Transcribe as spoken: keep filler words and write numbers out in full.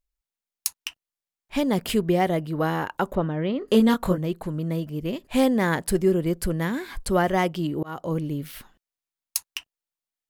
Hena cube ya rangi wa aquamarine ina kona ikumi na igĩrĩ. Hena tũthiũrũrĩ tũna twa rangi wa olive.